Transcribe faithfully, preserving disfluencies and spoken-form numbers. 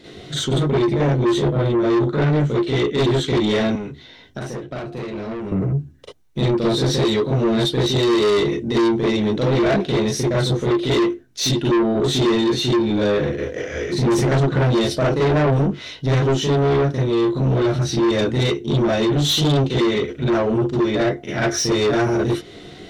Su política de Rusia para invadir Ucrania fue que ellos querían hacer parte de la ONU, ¿no? Entonces se dio como una especie de, de impedimento legal, que en este caso fue que si tú, si, el, si, el, si en este caso Ucrania es parte de la ONU, ya Rusia no iba a tener como la facilidad de invadirlos sin que la ONU pudiera acceder a